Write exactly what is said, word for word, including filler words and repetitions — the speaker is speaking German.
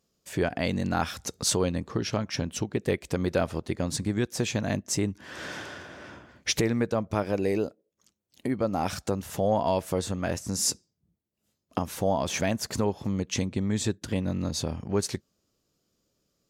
für eine Nacht so in den Kühlschrank, schön zugedeckt, damit einfach die ganzen Gewürze schön einziehen. Stelle mir dann parallel über Nacht dann Fond auf, also meistens ein Fond aus Schweinsknochen mit schön Gemüse drinnen, also Wurzel,